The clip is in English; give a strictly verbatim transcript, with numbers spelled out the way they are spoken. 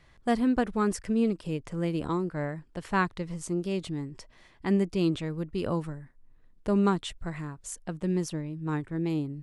Let him but once communicate to Lady Ongar the fact of his engagement, and the danger would be over, though much, perhaps, of the misery might remain.